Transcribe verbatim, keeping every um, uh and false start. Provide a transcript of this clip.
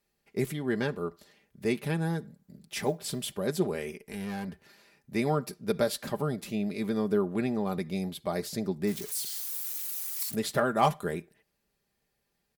If you remember, they kind of choked some spreads away, and they weren't the best covering team, even though they're winning a lot of games by single digits. They started off great,